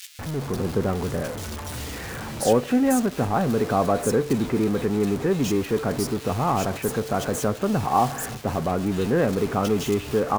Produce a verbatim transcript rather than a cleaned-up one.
ඕස්ට්‍රේලියාව සහ ඇමරිකාව අතර සිදු කිරීමට නියමිත විදේශ කටයුතු සහ ආරක්ෂක සාකච්ඡා සඳහා සහභාගී වන ඇමරිකානු ජ්‍යෙෂ්ඨ